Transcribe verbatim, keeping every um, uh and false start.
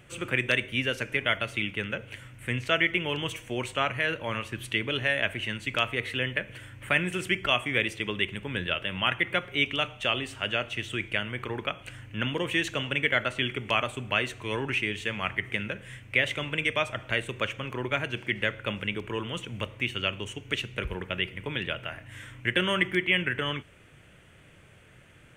में खरीदारी की जा सकती है टाटा स्टील के अंदर। फिनस्टार रेटिंग ऑलमोस्ट फोर स्टार है, ऑनरशिप स्टेबल है, एफिशिएंसी काफ़ी एक्सीलेंट है, फाइनेंशियल्स भी काफ़ी वेरी स्टेबल देखने को मिल जाते हैं। मार्केट कैप एक लाख चालीस हज़ार छः सौ इक्यानवे करोड़ का, नंबर ऑफ शेयर्स कंपनी के टाटा स्टील के बारह सौ बाईस करोड़ शेयर्स है मार्केट के अंदर। कैश कंपनी के पास अट्ठाईस सौ पचपन करोड़ का है, जबकि डेप्ट कंपनी के ऊपर ऑलमोस्ट बत्तीस हज़ार दो सौ पचहत्तर करोड़ का देखने को मिल जाता है। Return on equity and return on